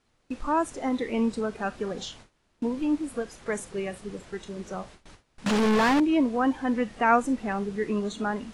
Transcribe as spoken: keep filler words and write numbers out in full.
He paused to enter into a calculation, moving his lips briskly as he whispered to himself, "Between ninety and one hundred thousand pounds of your English money.